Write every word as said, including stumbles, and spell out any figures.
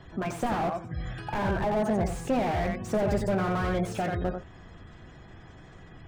myself, um, I wasn't as scared, so I just went online and started looking.